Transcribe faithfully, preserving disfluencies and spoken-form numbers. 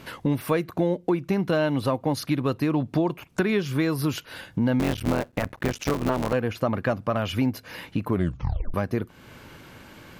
Um feito com oitenta anos ao conseguir bater o Porto três vezes na mesma época. Este jogo na Amoreira está marcado para as vinte e quarenta. Vai ter...